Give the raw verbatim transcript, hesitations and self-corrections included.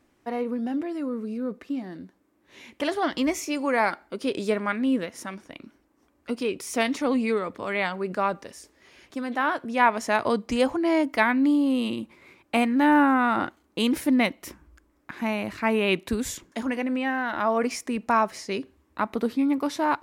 But I remember they were European. Τέλος πάντων, είναι σίγουρα, okay, Γερμανίδες, something. Okay, Central Europe, ωραία, we got this. Και μετά διάβασα ότι έχουν κάνει ένα infinite hiatus. Έχουν κάνει μια αόριστη παύση από το χίλια εννιακόσια